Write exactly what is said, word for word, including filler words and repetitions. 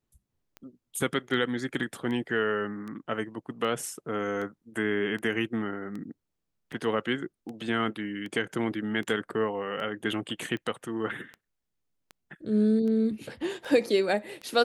Ça peut être de la musique électronique euh, avec beaucoup de basses, euh, des, et des rythmes euh, plutôt rapides, ou bien du directement du metalcore euh, avec des gens qui crient partout. Hmm, ok, ouais. Je pense